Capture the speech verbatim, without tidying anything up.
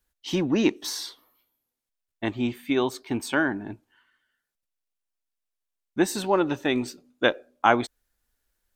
he weeps and he feels concern. And this is one of the things that I was